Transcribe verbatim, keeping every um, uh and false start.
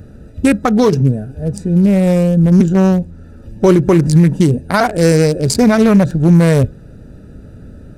και παγκόσμια. Έτσι, είναι νομίζω πολυπολιτισμική. Α, ε, εσένα λέω να σε πούμε